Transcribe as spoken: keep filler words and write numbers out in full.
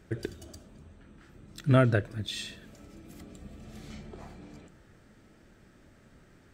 but not that much.